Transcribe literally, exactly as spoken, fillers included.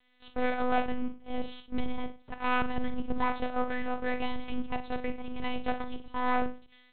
For eleven-ish minutes, um, and then you watch it over and over again and catch everything, and I definitely paused